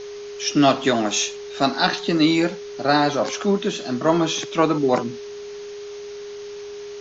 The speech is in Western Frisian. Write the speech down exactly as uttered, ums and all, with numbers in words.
Snotjonges fan achttjin jier rêze op scooters en brommers troch de buorren.